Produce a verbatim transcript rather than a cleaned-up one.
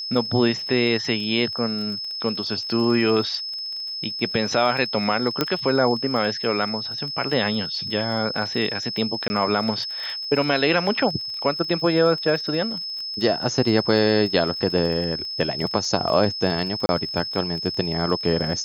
no pudiste seguir con, con tus estudios y que pensabas retomarlo. Creo que fue la última vez que hablamos, hace un par de años, ya hace, hace tiempo que no hablamos, pero me alegra mucho. ¿Cuánto tiempo llevas ya estudiando? Ya sería pues ya lo que del, del año pasado, este año, pues ahorita actualmente tenía lo que era